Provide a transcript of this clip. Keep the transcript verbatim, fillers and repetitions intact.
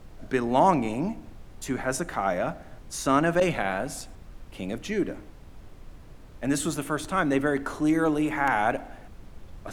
belonging to Hezekiah, son of Ahaz, king of Judah. And this was the first time they very clearly had a